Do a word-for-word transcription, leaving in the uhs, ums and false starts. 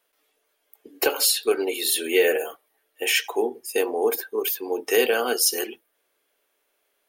Ddeqs ur ngezzu ara, acku tamurt ur tmudd ara azal.